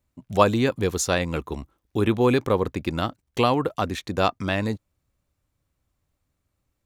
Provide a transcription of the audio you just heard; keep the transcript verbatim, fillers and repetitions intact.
വലിയ വ്യവസായങ്ങൾക്കും ഒരുപോലെ പ്രവർത്തിക്കുന്ന ക്ലൗഡ് അധിഷ്ഠിത മാനേജ്